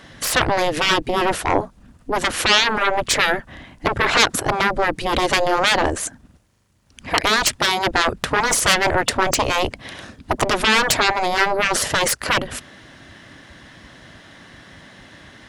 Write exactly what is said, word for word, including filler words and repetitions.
certainly very beautiful, with a far more mature and perhaps a nobler beauty than Yoletta's. Her age being about twenty-seven or twenty-eight, but the divine charm in the young girl's face could,